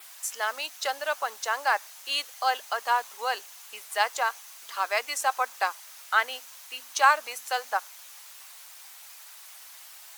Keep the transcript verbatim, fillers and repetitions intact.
इस्लामी चंद्र पंचांगात ईद अल अधा धुअल हिज्जाच्या धाव्या दिसा पडटा आनी ती चार दीस चलता.